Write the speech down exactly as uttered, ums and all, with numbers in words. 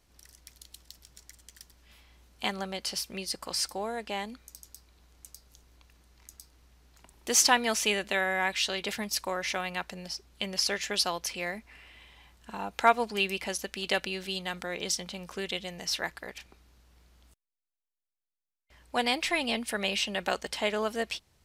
and limit to musical score again. This time you'll see that there are actually different scores showing up in the, in the search results here, uh, probably because the B W V number isn't included in this record. When entering information about the title of the piece,